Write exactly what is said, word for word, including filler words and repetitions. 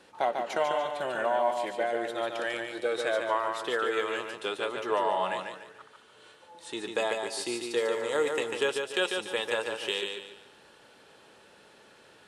Pop your trunk, turn it off, your battery's not drained. It does have mono stereo in it, it does have a draw on it. See the back with C stereo, I mean, everything's just, just in fantastic shape.